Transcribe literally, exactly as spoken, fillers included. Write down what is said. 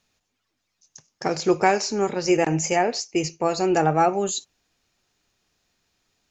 Que els locals no residencials disposen de lavabos